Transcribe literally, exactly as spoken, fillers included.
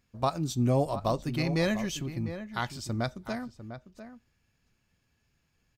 buttons know buttons about the game know manager, so we can manager, access a method there. Access a method there.